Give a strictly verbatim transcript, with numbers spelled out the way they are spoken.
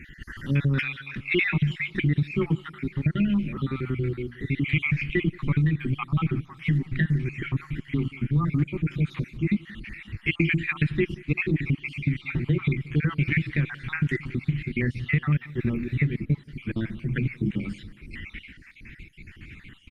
Euh, et bien sûr, euh, j'ai fait croiser le marin de partir auquel je suis arrivé au pouvoir, le temps de son sortie, et je suis resté fidèle aux institutions des lecteurs jusqu'à la fin des critiques glaciaires de la deuxième époque de la compagnie Faujas.